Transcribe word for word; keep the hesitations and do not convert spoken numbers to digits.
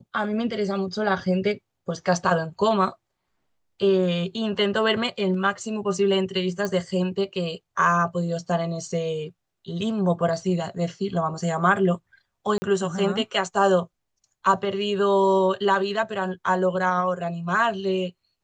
a mí me interesa mucho la gente pues, que ha estado en coma. Eh, intento verme el máximo posible de entrevistas de gente que ha podido estar en ese limbo, por así decirlo, vamos a llamarlo, o incluso Ajá. gente que ha estado, ha perdido la vida, pero ha, ha logrado reanimarle